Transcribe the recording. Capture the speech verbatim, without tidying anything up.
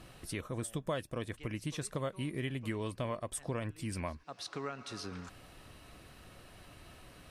выступать против политического и религиозного обскурантизма.